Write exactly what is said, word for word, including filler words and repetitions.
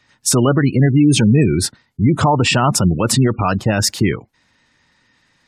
Celebrity interviews or news, you call the shots on what's in your podcast queue.